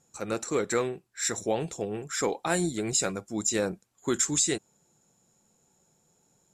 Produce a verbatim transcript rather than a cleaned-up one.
含的特征是黄铜受氨影响的部件会出现